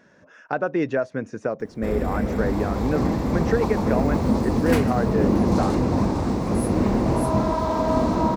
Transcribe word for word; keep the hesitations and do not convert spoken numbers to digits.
I thought the adjustments the Celtics made on Trae Young, you know, when Trae gets going, it's really hard to, to stop him.